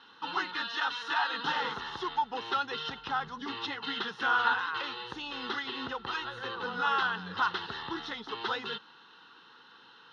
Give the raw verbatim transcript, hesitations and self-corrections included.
Weekend Jeff Saturdays, Super Bowl Sunday, Chicago, you can't redesign. eighteen reading your blitz at the line. Ha, we changed the plays.